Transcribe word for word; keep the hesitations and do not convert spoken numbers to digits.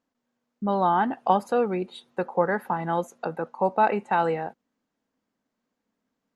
Milan also reached the quarter-finals of the Coppa Italia.